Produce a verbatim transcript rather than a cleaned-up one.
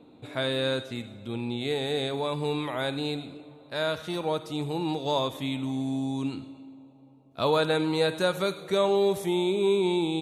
الحياة الدنيا وهم عن الآخرة هم غافلون. أولم يتفكروا في